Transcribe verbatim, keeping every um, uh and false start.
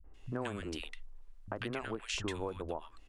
No, no indeed. indeed. I do I not, not wish to avoid the walk.